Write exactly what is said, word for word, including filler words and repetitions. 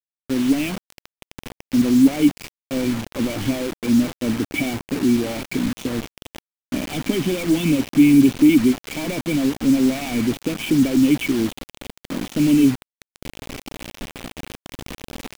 the lamp and the light of, of our heart and of, of the path that we walk in. So uh, I pray for that one that's being deceived, is caught up in a, in a lie. Deception by nature is uh, someone is